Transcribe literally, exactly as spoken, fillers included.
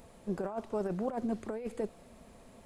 Gratë po edhe burrat në projekte